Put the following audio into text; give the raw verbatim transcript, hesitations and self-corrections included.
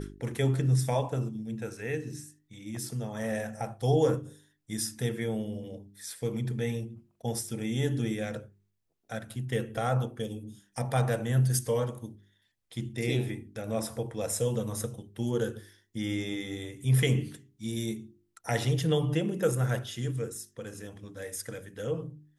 Porque o que nos falta muitas vezes, e isso não é à toa, isso teve um, isso foi muito bem construído e ar- arquitetado pelo apagamento histórico que Sim, teve da nossa população, da nossa cultura, e, enfim, e a gente não tem muitas narrativas, por exemplo, da escravidão.